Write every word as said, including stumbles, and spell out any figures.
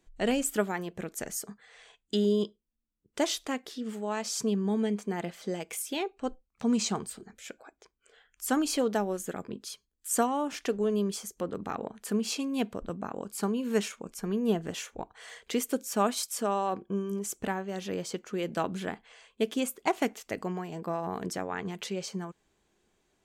rejestrowanie procesu. I też taki właśnie moment na refleksję po, po miesiącu na przykład. Co mi się udało zrobić? Co szczególnie mi się spodobało? Co mi się nie podobało? Co mi wyszło? Co mi nie wyszło? Czy jest to coś, co mm, sprawia, że ja się czuję dobrze? Jaki jest efekt tego mojego działania? Czy ja się nauczyłam